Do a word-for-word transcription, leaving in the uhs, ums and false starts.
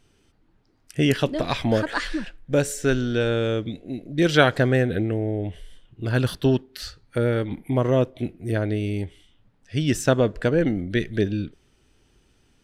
هي خط احمر خط احمر بس بيرجع كمان انه هالخطوط مرات يعني هي السبب كمان بال